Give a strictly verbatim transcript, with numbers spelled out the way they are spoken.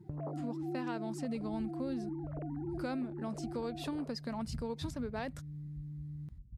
pour faire avancer des grandes causes comme l'anticorruption, parce que l'anticorruption, ça peut paraître